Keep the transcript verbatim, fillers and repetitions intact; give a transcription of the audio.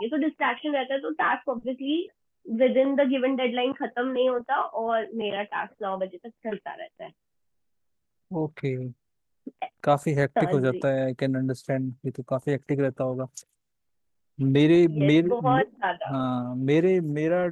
ये तो डिस्ट्रैक्शन रहता है, तो task obviously with in the given deadline खत्म नहीं होता और मेरा टास्क नौ बजे तक चलता रहता है। ओके, काफी हेक्टिक हो समझ रही? जाता है, आई कैन अंडरस्टैंड। ये तो काफी हेक्टिक रहता होगा। मेरे यस, मेरे मे, बहुत ज्यादा। हाँ, मेरे मेरा